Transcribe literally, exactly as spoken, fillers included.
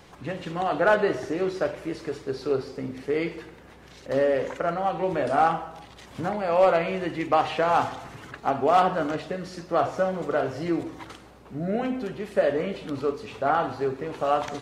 De antemão, agradecer o sacrifício que as pessoas têm feito, é, para não aglomerar. Não é hora ainda de baixar a guarda. Nós temos situação no Brasil muito diferente nos outros estados. Eu tenho falado com